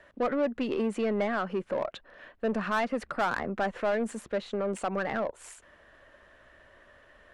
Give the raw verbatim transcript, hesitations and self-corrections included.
What would be easier now, he thought, than to hide his crime by throwing suspicion on someone else?